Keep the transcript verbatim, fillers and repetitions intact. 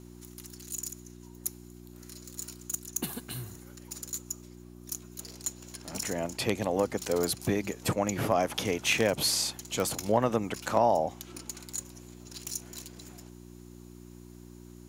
Adrian taking a look at those big twenty-five K chips. Just one of them to call.